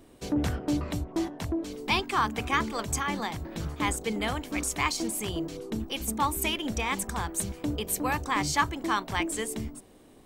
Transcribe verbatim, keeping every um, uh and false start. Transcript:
Bangkok, the capital of Thailand, has been known for its fashion scene, its pulsating dance clubs, its world-class shopping complexes,